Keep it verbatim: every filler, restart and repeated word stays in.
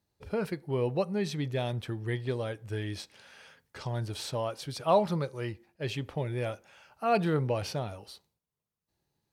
perfect world, what needs to be done to regulate these kinds of sites, which ultimately, as you pointed out, are driven by sales?